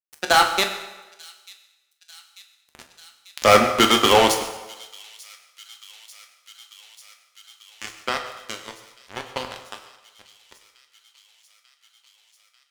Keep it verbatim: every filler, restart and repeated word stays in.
Dann bitte draußen.